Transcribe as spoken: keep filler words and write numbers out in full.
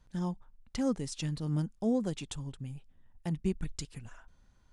Now tell this gentleman all that you told me, and be particular.